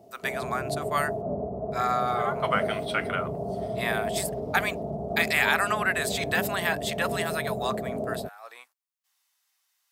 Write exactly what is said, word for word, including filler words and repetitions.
the biggest one so far. Um, I'll go back and check it out. Yeah, she's. I mean, I I don't know what it is. She definitely has. She definitely has like a welcoming personality.